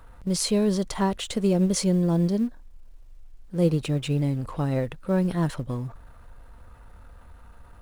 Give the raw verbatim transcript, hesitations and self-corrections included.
Monsieur is attached to the embassy in London? Lady Georgina inquired, growing affable.